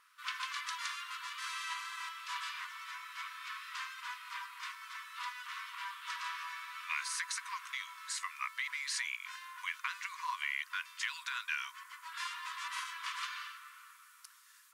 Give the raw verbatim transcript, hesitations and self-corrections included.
The six o'clock news from the B B C with Andrew Harvey and Jill Dando.